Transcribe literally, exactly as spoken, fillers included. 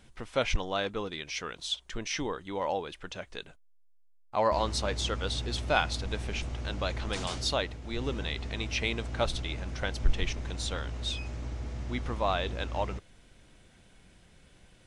professional liability insurance to ensure you are always protected. Our on-site service is fast and efficient, and by coming on-site, we eliminate any chain of custody and transportation concerns. We provide an audit